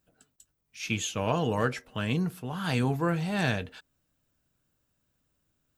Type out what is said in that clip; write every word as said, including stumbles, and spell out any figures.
She saw a large plane fly overhead.